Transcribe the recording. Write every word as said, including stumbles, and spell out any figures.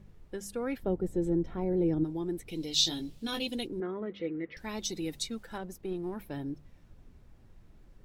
The story focuses entirely on the woman's condition, not even acknowledging the tragedy of two cubs being orphaned.